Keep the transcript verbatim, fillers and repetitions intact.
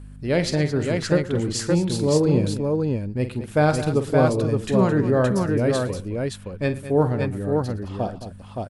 The ice anchors were tripped and we steamed slowly in, slowly in, making fast to the floe, two hundred yards to the ice foot, and four hundred yards to the hut.